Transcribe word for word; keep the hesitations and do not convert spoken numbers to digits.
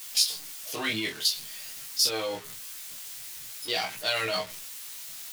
three years. So, yeah, I don't know.